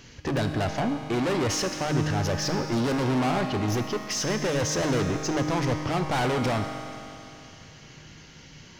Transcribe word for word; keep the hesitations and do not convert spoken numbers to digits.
dans le plafond, et là, il essaie de faire des transactions, et il y a une rumeur qu'il y a des équipes qui seraient intéressées à l'aider. Tu sais, mettons, je vais te prendre par l'autre John.